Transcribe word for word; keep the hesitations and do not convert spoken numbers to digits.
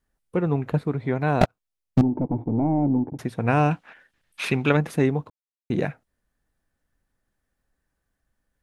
pero nunca surgió nada. Nunca pasó nada, nunca se hizo nada. Simplemente seguimos y ya.